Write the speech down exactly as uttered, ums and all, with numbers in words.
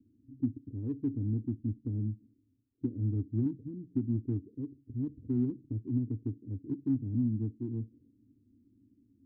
ich brauche, damit ich mich dann hier engagieren kann für dieses Extra-Projekt, was immer das jetzt auch ist, und dann wird so